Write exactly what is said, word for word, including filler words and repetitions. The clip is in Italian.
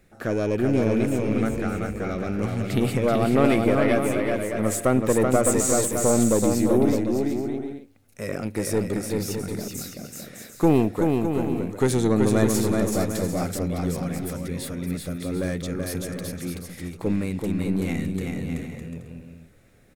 Dalle riunioni fumo una canna con la Vannoni, la Vannoni che ragazzi, ragazzi nonostante l'età si sfonda di sicuri e anche se bruttissimo comunque, comunque questo secondo me è il secondo parto migliore, infatti mi sono limitato a leggere, ho sentito commenti, niente, niente.